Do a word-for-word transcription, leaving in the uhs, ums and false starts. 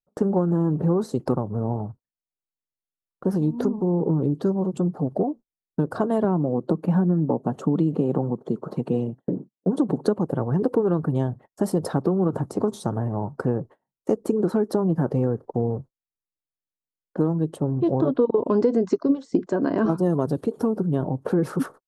같은 거는 배울 수 있더라고요. 그래서 유튜브, 어, 어, 유튜브로 좀 보고, 그 카메라 뭐 어떻게 하는 뭐가 조리개 이런 것도 있고 되게 엄청 복잡하더라고요. 핸드폰으로는 그냥 사실 자동으로 다 찍어주잖아요. 그 세팅도 설정이 다 되어 있고, 그런 게 좀 어렵, 필터도 언제든지 꾸밀 수 있잖아요. 맞아요, 맞아요. 피터도 그냥 어플로